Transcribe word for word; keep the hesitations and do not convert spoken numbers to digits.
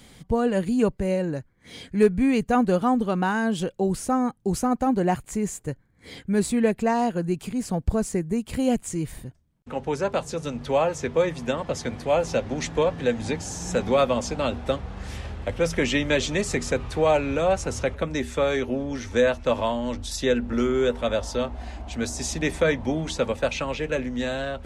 Paul Riopelle. Le but étant de rendre hommage aux cent, aux cent ans de l'artiste. Monsieur Leclerc décrit son procédé créatif. Composer à partir d'une toile, c'est pas évident parce qu'une toile, ça bouge pas, puis la musique, ça doit avancer dans le temps. Fait que là, ce que j'ai imaginé, c'est que cette toile-là, ça serait comme des feuilles rouges, vertes, oranges, du ciel bleu à travers ça. Je me suis dit, si les feuilles bougent, ça va faire changer la lumière.